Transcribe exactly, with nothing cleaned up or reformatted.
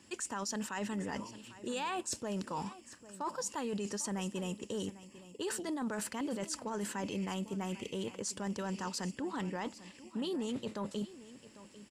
six thousand five hundred. I-explain ko. Focus tayo dito sa nineteen ninety-eight. If the number of candidates qualified in nineteen ninety-eight is twenty-one thousand two hundred, meaning itong eight